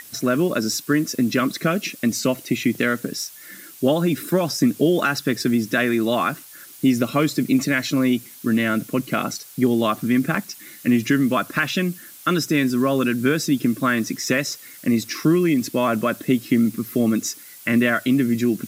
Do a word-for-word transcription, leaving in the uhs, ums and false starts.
level as a sprints and jumps coach and soft tissue therapist. While he frosts in all aspects of his daily life, he's the host of internationally renowned podcast, Your Life of Impact, and is driven by passion, understands the role that adversity can play in success, and is truly inspired by peak human performance and our individual potential.